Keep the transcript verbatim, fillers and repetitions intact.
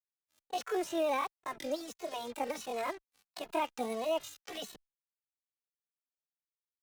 És considerat el primer instrument internacional que tracta de manera explícita